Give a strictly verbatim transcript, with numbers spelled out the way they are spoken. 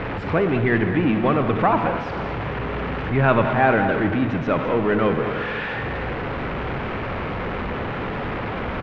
He's claiming here to be one of the prophets. You have a pattern that repeats itself over and over.